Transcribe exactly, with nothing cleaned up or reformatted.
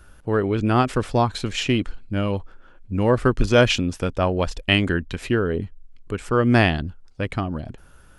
For it was not for flocks of sheep, no, nor for possessions that thou wast angered to fury, but for a man, thy comrade.